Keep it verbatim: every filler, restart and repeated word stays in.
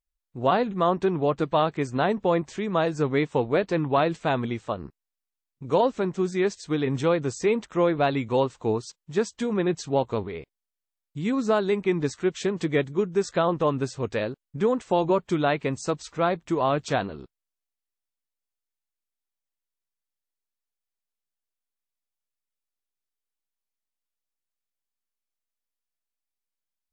Wild Mountain Water Park is nine point three miles away for wet and wild family fun. Golf enthusiasts will enjoy the Saint Croix Valley Golf Course, just two minutes walk away. Use our link in description to get good discount on this hotel. Don't forget to like and subscribe to our channel.